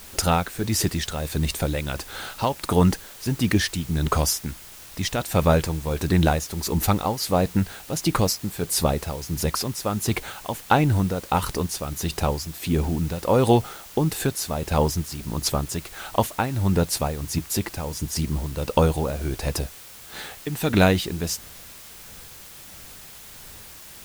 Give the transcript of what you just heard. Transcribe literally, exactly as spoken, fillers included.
Trag für die Citystreife nicht verlängert. Hauptgrund sind die gestiegenen Kosten. Die Stadtverwaltung wollte den Leistungsumfang ausweiten, was die Kosten für zweitausendsechsundzwanzig auf hundertachtundzwanzigtausendvierhundert Euro und für zweitausendsiebenundzwanzig auf hundertzweiundsiebzigtausendsiebenhundert Euro erhöht hätte. Im Vergleich investiert